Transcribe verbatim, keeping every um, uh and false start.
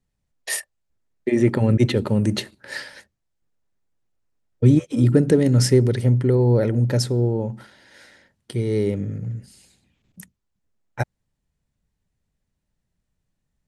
Sí, sí, como un dicho, como un dicho. Oye, y cuéntame, no sé, por ejemplo, algún caso que... mm,